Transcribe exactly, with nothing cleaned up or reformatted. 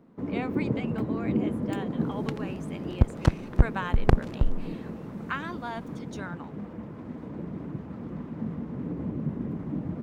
everything the Lord has done and all the ways that He has provided for me. I love to journal.